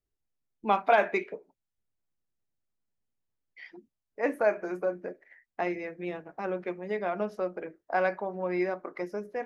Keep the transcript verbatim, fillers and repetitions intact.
Más práctico. Exacto, exacto. Ay, Dios mío, no, a lo que hemos llegado nosotros, a la comodidad, porque eso es de